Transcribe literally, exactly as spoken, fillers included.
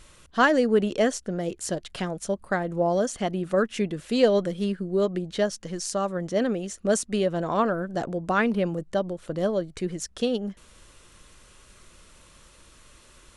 "Highly would he estimate such counsel," cried Wallace, "had he virtue to feel that he who will be just to his sovereign's enemies must be of an honor that will bind him with double fidelity to his king."